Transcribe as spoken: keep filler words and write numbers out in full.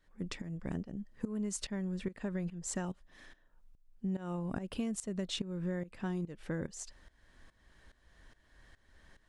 returned Brandon, who in his turn was recovering himself. "No, I can't say that you were very kind at first."